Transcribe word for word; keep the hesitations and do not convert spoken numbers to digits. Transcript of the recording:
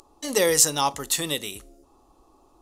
when there is an opportunity.